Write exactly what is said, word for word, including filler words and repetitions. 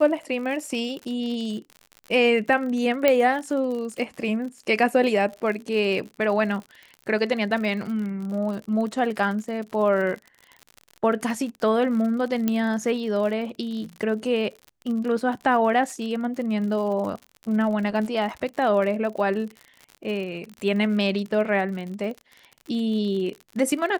con la streamer, sí, y eh, también veía sus streams, qué casualidad, porque, pero bueno, creo que tenía también un mu- mucho alcance por, por casi todo el mundo tenía seguidores y creo que incluso hasta ahora sigue manteniendo una buena cantidad de espectadores, lo cual eh, tiene mérito realmente. Y decime una